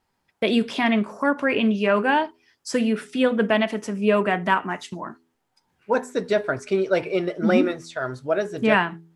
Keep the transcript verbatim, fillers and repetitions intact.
that you can incorporate in yoga so you feel the benefits of yoga that much more. What's the difference? Can you, like in, in mm-hmm. layman's terms, what is the difference? Yeah.